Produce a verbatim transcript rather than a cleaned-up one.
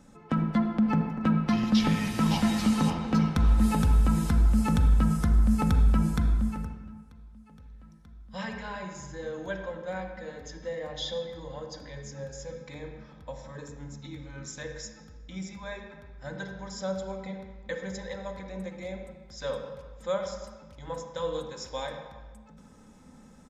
Hi guys, uh, welcome back. Uh, today I'll show you how to get the save game of Resident Evil six. Easy way, one hundred percent working, everything unlocked in the game. So, first you must download this file.